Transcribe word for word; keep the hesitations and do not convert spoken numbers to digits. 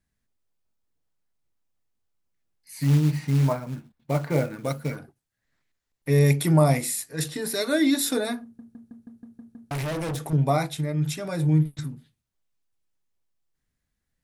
Sim, sim, ma- bacana, bacana. É, que mais? Acho que era isso, né? A regra de combate, né? Não tinha mais muito.